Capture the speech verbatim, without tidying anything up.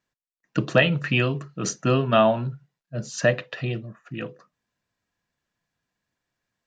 The playing field is still known as Zac Taylor Field.